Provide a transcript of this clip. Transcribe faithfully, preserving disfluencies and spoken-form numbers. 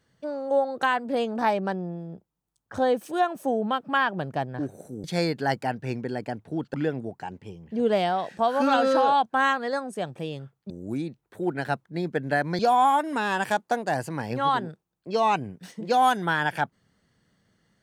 วงการเพลงไทยมันเคยเฟื่องฟูมากๆเหมือนกันนะโอ้โหใช่รายการเพลงเป็นรายการพูดเรื่องวงการเพลงอยู่แล้วเพราะว่าเราชอบมากในเรื่องเสียงเพลงอุ้ยพูดนะครับนี่เป็นอะไรไม่ย้อนมานะครับตั้งแต่สมัยย้อนย้อนย้อนมานะครับ